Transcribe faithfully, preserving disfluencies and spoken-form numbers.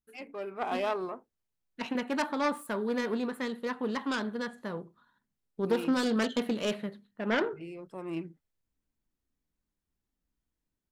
ناكل بقى يلا. احنا كده خلاص سوينا، قولي مثلا الفراخ واللحمة عندنا استووا، وضفنا ماشي. الملح في الآخر، تمام. ايوه تمام.